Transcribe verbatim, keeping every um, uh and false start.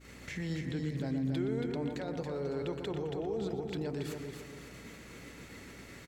Puis deux mille vingt-deux, dans le cadre d'Octobre Rose, pour obtenir des fonds